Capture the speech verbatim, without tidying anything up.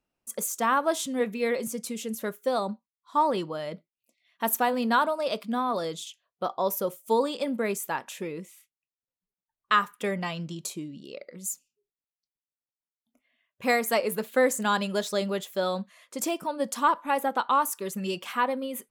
established and revered institutions for film, Hollywood, has finally not only acknowledged, but also fully embraced that truth after ninety-two years. Parasite is the first non-English language film to take home the top prize at the Oscars in the Academy's